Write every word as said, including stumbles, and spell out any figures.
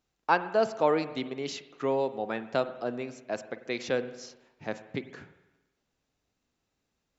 Underscoring diminished growth momentum, earnings expectations have peaked.